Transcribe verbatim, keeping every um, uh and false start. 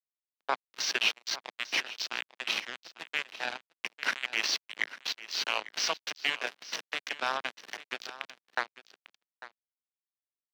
decisions and issues they may have in previous years. So something new to think about and to think about.